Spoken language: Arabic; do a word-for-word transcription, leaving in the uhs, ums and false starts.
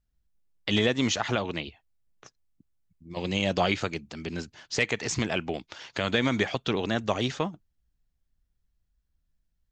الليله دي مش احلى اغنيه، اغنيه ضعيفه جدا بالنسبه، بس هي كانت اسم الالبوم. كانوا دايما بيحطوا الاغنيه الضعيفه.